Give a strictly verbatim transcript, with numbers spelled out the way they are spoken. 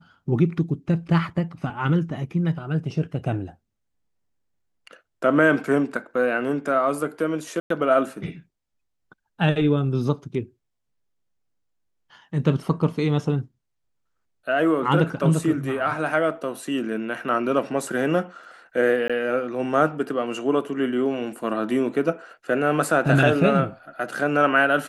وجبت كتاب تحتك، فعملت اكنك عملت شركه كامله. تمام فهمتك بقى. يعني انت قصدك تعمل الشركة بالألف دي. ايوه بالظبط كده. انت بتفكر في ايه مثلا؟ ايوه قلت لك عندك عندك التوصيل دي مع- احلى حاجة. التوصيل ان احنا عندنا في مصر هنا آه، الامهات بتبقى مشغولة طول اليوم ومفرهدين وكده. فان انا مثلا انا اتخيل ان انا فاهم. اتخيل ان انا معايا الألف